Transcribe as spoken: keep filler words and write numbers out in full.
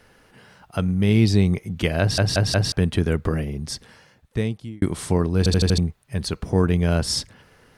amazing guests into their brains. Thank you for listening and supporting us.